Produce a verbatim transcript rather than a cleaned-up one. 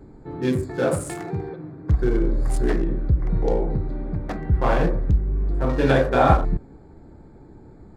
It's just two, three, four, five, something like that.